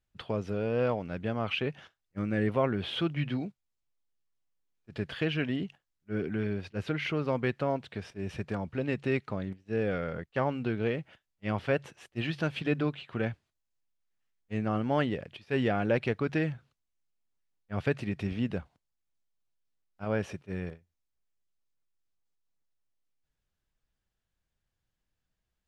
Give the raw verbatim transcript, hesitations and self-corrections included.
trois heures, on a bien marché. Et on allait voir le saut du Doubs. C'était très joli. Le, le- la seule chose embêtante, que c'est- c'était en plein été quand il faisait euh, quarante degrés. Et en fait, c'était juste un filet d'eau qui coulait. Et normalement, il y a- tu sais, il y a un lac à côté. Et en fait, il était vide. Ah ouais, c'était.